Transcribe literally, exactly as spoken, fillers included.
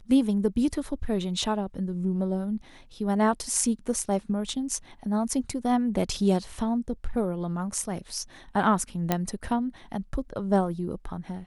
Leaving the beautiful Persian shut up in the room alone, he went out to seek the slave merchants, announcing to them that he had found the pearl among slaves, and asking them to come and put a value upon her.